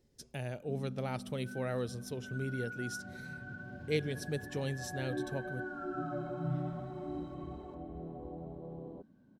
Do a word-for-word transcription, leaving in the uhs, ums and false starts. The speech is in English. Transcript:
uh, over the last twenty-four hours on social media at least. Adrian Smith joins us now to talk about